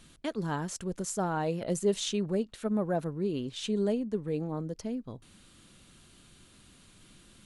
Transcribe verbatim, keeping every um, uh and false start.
At last, with a sigh, as if she waked from a reverie, she laid the ring on the table.